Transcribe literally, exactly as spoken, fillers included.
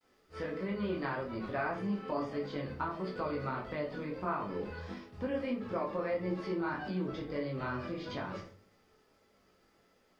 Crkveni i narodni praznik posvećen apostolima Petru i Pavlu, prvim propovednicima i učiteljima hrišćanstva.